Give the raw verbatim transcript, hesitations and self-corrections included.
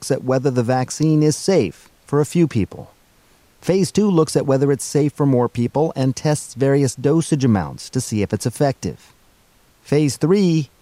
at whether the vaccine is safe for a few people. Phase two looks at whether it's safe for more people and tests various dosage amounts to see if it's effective. Phase three